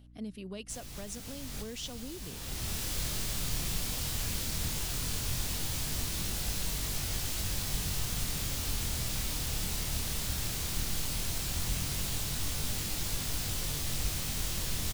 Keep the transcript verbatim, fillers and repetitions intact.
And if he wakes up presently, where shall we be?